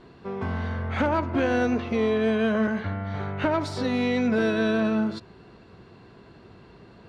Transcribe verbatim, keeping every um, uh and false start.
I've been here, I've seen this.